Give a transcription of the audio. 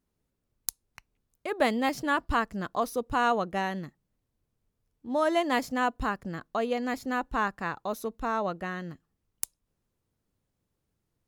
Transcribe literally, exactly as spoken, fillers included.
Iben National Park na ɔso paa wɔ Ghana. Mole National Park na ɔyɛ national park a ɔso paa wɔ Ghana.